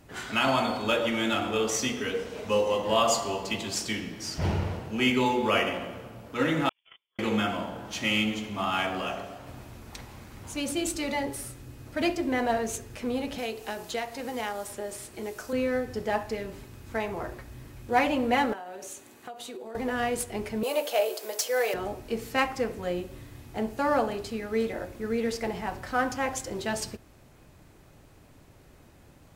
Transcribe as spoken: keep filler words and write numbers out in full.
And I wanted to let you in on a little secret about what law school teaches students. Legal writing. Learning how to write a legal memo changed my life. So you see, students, predictive memos communicate objective analysis in a clear, deductive framework. Writing memos helps you organize and communicate material effectively and thoroughly to your reader. Your reader's going to have context and justification.